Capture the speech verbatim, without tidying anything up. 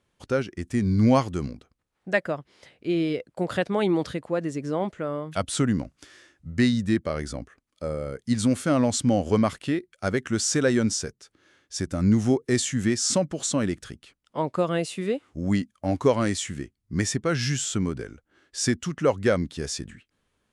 Le reportage était noir de monde. D'accord. Et concrètement, ils montraient quoi, des exemples? Absolument. B I D, par exemple. Euh, ils ont fait un lancement remarqué avec le C-Lion sept. C'est un nouveau S U V cent pour cent électrique. Encore un S U V? Oui, encore un S U V. Mais c'est pas juste ce modèle. C'est toute leur gamme qui a séduit.